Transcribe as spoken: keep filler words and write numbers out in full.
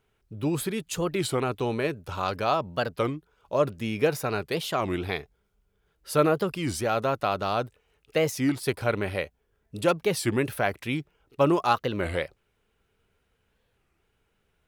دوسری چھوٹی صنعتوں میں دھاگہ، برتن اور دیگر صنعتیں شامل ہیں۔ صنعتوں کی زیادہ تعداد تحصیل سکھر میں ہے جبکہ سیمنٹ فیکٹری پنو عاقل میں ہے۔